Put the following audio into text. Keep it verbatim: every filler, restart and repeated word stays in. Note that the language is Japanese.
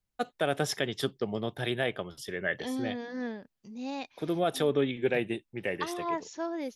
だったら確かにちょっと物足りないかもしれないでうすね。んうん。ね。子供はちょうどいいぐらいで、みたいでしたけああ、ど。そうです